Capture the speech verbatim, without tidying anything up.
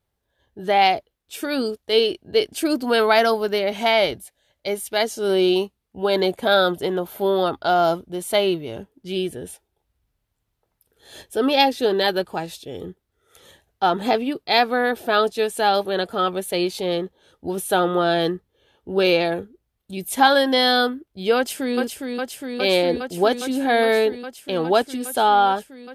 that truth, they, the truth went right over their heads, especially when it comes in the form of the Savior, Jesus. So let me ask you another question. Um, have you ever found yourself in a conversation with someone where you telling them your truth, your truth, your truth and your truth, what you heard and what you saw,